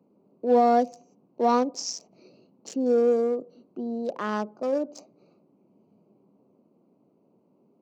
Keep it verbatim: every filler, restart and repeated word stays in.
was wants to be a good